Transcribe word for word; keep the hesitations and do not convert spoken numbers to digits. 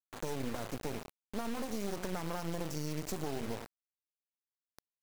ഉണ്ടാക്കി തരും. നമ്മുടെ ജീവിതത്തിൽ നമ്മൾ അങ്ങനെ ജീവിച്ചു പോകുമ്പോൾ